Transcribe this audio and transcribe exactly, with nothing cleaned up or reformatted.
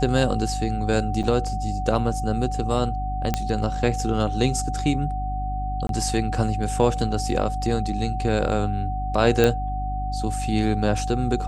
mehr und deswegen werden die Leute, die damals in der Mitte waren, entweder nach rechts oder nach links getrieben. Und deswegen kann ich mir vorstellen, dass die AfD und die Linke ähm, beide so viel mehr Stimmen bekommen.